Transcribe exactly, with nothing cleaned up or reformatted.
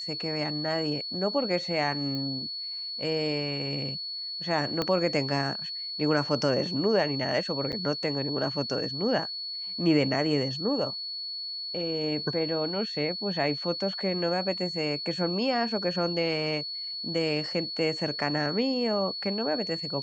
sé que vean nadie, no porque sean, eh, o sea, no porque tenga ninguna foto desnuda ni nada de eso, porque no tengo ninguna foto desnuda, ni de nadie desnudo. Eh, pero no sé, pues hay fotos que no me apetece, que son mías o que son de, de gente cercana a mí o que no me apetece